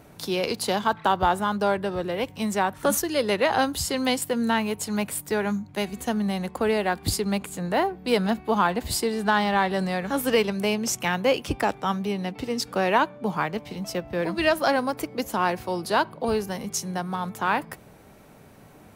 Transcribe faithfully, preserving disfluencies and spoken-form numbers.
ikiye, üçe, hatta bazen dörde bölerek incelttim. Fasulyeleri ön pişirme işleminden geçirmek istiyorum ve vitaminlerini koruyarak pişirmek için de B M F buharlı pişiriciden yararlanıyorum. Hazır elimdeymişken de iki kattan birine pirinç koyarak buharlı pirinç yapıyorum. Bu biraz aromatik bir tarif olacak. O yüzden içinde mantar,